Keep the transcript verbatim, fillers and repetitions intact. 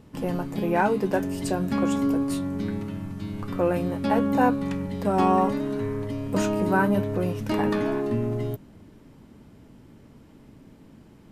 Jakie materiały, dodatki chciałam wykorzystać. Kolejny etap to poszukiwanie odpowiednich tkanin.